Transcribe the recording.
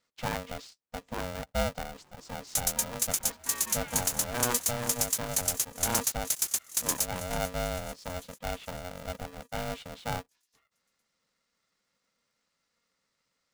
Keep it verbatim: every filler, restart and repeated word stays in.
charges the former interest associated with the solicitation and implementation.